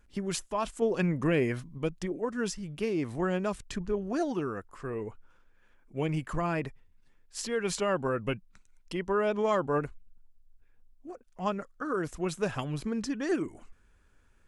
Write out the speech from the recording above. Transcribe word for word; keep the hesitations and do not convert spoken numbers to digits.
He was thoughtful and grave, but the orders he gave were enough to bewilder a crew. When he cried, "Steer to starboard, but keep her at larboard," what on earth was the helmsman to do?